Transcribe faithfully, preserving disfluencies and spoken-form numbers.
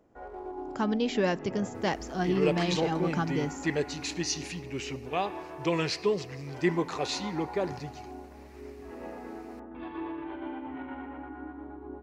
Companies should have taken steps early to manage and overcome this. Thématiques spécifiques de ce bois dans l'instance d'une démocratie locale dédiée.